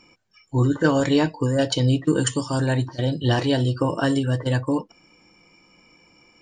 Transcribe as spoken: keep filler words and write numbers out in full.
Gurutze Gorriak kudeatzen ditu Eusko Jaurlaritzaren larrialdiko aldi baterako